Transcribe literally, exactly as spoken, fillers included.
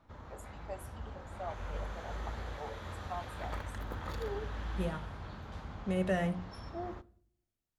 It's because he himself may have been uncomfortable with his concepts. Yeah, maybe.